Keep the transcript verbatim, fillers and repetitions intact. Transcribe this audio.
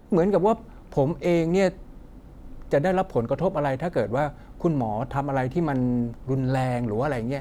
เหมือนกับว่าผมเองเนี่ยจะได้รับผลกระทบอะไรถ้าเกิดว่าคุณหมอทำอะไรที่มันรุนแรงหรือว่าอะไรเงี้ย